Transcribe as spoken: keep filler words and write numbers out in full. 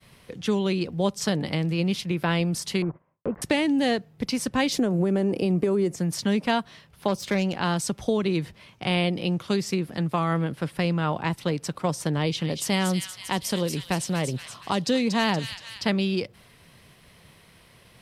Julie Watson, and the initiative aims to expand the participation of women in billiards and snooker, fostering a supportive and inclusive environment for female athletes across the nation. It sounds absolutely fascinating. I do have, Tammy,